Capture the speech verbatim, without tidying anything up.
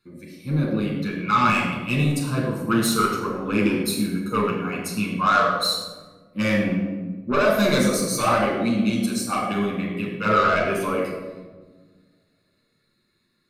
vehemently denying any type of research related to the COVID nineteen virus. And what I think as a society we need to stop doing and get better at is like